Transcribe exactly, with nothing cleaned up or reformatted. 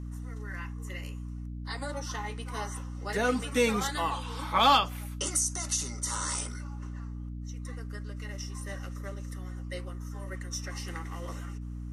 That's where we're at today. I'm a little shy because what them things are rough. Inspection time. She took a good look at it. She said acrylic toe on the bay one, full reconstruction on all of them.